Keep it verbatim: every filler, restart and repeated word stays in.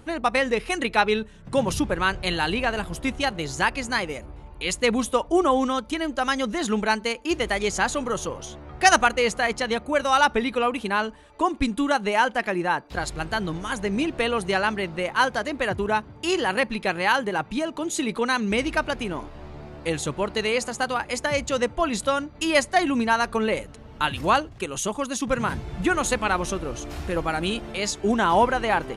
en el papel de Henry Cavill como Superman en la Liga de la Justicia de Zack Snyder. Este busto uno a uno tiene un tamaño deslumbrante y detalles asombrosos. Cada parte está hecha de acuerdo a la película original, con pintura de alta calidad, trasplantando más de mil pelos de alambre de alta temperatura y la réplica real de la piel con silicona médica platino. El soporte de esta estatua está hecho de polystone y está iluminada con L E D, al igual que los ojos de Superman. Yo no sé para vosotros, pero para mí es una obra de arte.